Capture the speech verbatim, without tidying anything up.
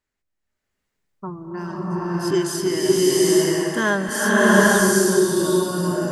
好啦，谢谢。但是。